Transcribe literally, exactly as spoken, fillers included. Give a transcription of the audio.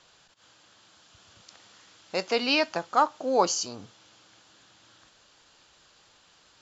это лето как осень